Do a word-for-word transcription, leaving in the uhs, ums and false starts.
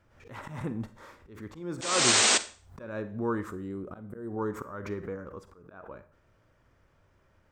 And if your team is garbage, then I worry for you. I'm very worried for R J Barrett, let's put it that way.